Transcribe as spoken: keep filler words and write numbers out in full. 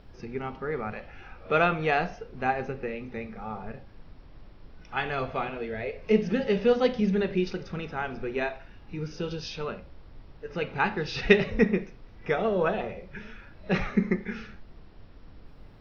so you don't have to worry about it. But um, yes, that is a thing. Thank God. I know, finally, right? It's been. It feels like he's been impeached like twenty times, but yet he was still just chilling. It's like Packer shit. Go away.